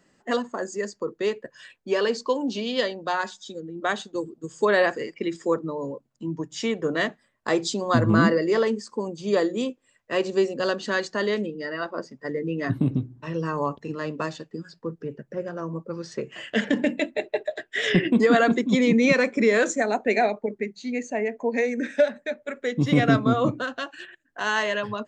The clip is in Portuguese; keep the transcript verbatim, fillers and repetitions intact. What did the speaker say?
ela fazia as porpetas e ela escondia embaixo, tinha, embaixo do, do forno, era aquele forno embutido, né? Aí tinha um armário uhum. ali, ela escondia ali, aí de vez em quando ela me chamava de italianinha, né? Ela falava assim, italianinha, vai lá, ó, tem lá embaixo, tem umas porpetas, pega lá uma para você. E eu era pequenininha, era criança, e ela pegava a porpetinha e saía correndo, a porpetinha na mão. Ah, era uma